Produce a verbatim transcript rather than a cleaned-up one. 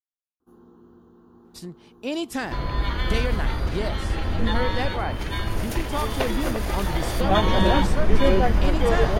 Anytime, day or night. Yes, you heard that right. You can talk to a human on the Discovery of anytime.